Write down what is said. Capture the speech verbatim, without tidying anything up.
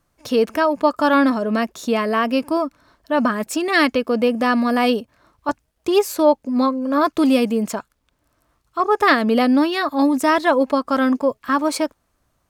खेतका उपकरणहरूमा खिया लागेको र भाँचिन आँटेको देख्दा मलाई अति शोकमग्न तुल्याइदिन्छ। अब त हामीलाई नयाँ औजार र उपकरणको आवश्यक